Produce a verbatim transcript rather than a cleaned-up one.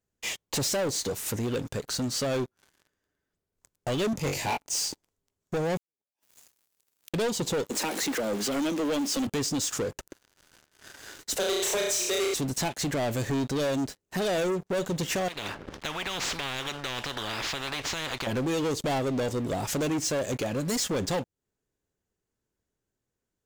to sell stuff for the Olympics, and so Olympic hats were everywhere. It also taught the taxi drivers. I remember once on a business trip, spending twenty minutes with the taxi driver who'd learned, "Hello, welcome to China." Then we'd all smile and nod and laugh, and then he'd say it again, and we'd all smile and nod and laugh, and then he'd say it again, and this went on.